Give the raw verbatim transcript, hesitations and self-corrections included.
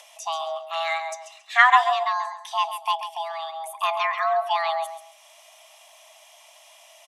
and how to handle kids' big feelings and their own feelings.